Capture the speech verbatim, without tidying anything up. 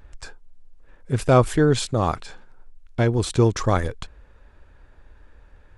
If thou fearest not, I will still try it.